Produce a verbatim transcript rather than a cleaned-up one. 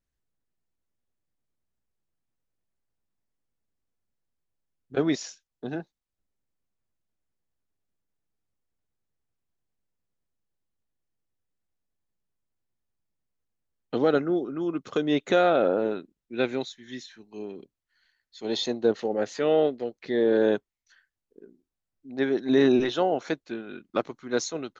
Ben oui. c'est- Mhm. Voilà, nous, nous, le premier cas, euh, nous l'avions suivi sur, euh, sur les chaînes d'information. Donc, euh, les, les- les gens, en fait, euh, la population ne